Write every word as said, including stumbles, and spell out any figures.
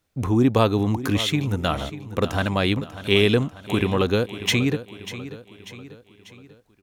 ഭൂരിഭാഗവും കൃഷിയിൽ നിന്നാണ്, പ്രധാനമായും ഏലം, കുരുമുളക്, ക്ഷീര